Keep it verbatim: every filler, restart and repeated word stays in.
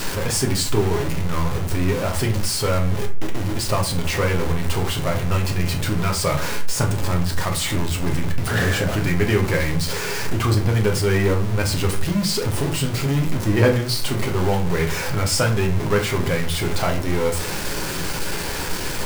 a silly story, you know. The I think it's um, it, it starts in the trailer when he talks about in nineteen eighty-two NASA sent the time capsules with information to the video games. It was intended as a um, message of peace. Unfortunately, the aliens took it the wrong way and are sending retro games to attack the Earth.